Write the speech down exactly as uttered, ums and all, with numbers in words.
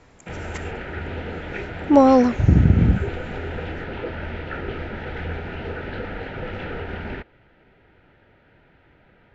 мало